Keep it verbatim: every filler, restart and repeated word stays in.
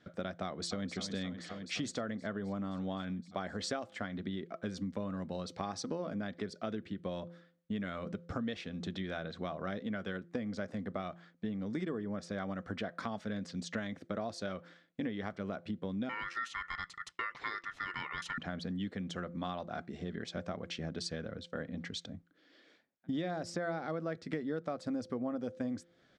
that I thought was so interesting. She's starting every one-on-one by herself, trying to be as vulnerable as possible. And that gives other people, you know, the permission to do that as well, right? You know, there are things I think about being a leader where you want to say, I want to project confidence and strength, but also, you know, you have to let people know sometimes, and you can sort of model that behavior. So I thought what she had to say there was very interesting. Yeah, Sarah, I would like to get your thoughts on this, but one of the things